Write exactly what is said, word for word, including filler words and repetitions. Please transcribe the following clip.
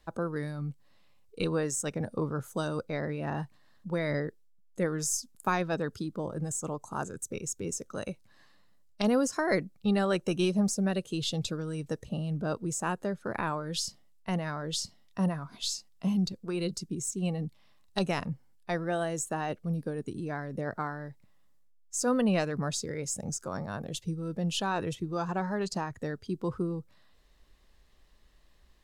upper room. It was like an overflow area where there was five other people in this little closet space, basically. And it was hard. You know, like they gave him some medication to relieve the pain, but we sat there for hours and hours and hours and waited to be seen. And again, I realized that when you go to the E R, there are so many other more serious things going on. There's people who have been shot. There's people who had a heart attack. There are people who